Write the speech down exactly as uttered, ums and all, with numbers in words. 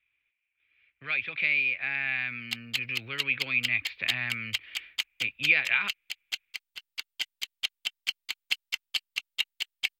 Right, okay, um, where are we going next? Um, yeah, uh,